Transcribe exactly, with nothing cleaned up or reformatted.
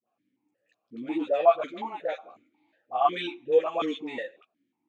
میں جو دعویٰ کرتا ہوں نا کہ عامل دو نمبر ہوتی ہے،